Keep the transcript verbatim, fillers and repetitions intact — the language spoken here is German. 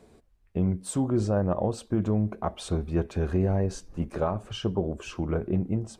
Im Zuge seiner Ausbildung absolvierte Reis die Graphische Berufsschule in Innsbruck.